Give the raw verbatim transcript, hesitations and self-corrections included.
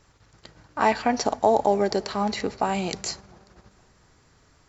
I hunted all over the town to find it.